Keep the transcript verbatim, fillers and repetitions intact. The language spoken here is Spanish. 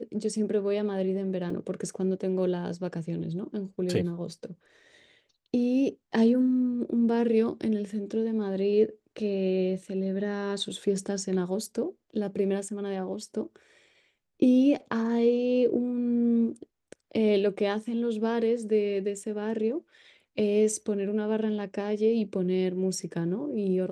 Yo siempre voy a Madrid en verano porque es cuando tengo las vacaciones, ¿no? En julio y en Sí. agosto. Y hay un, un barrio en el centro de Madrid que celebra sus fiestas en agosto, la primera semana de agosto, y hay un, eh, lo que hacen los bares de, de ese barrio es poner una barra en la calle y poner música, ¿no? Y